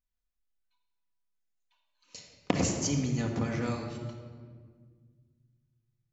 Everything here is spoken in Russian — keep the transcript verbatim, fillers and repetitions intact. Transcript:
прости меня пожалуйста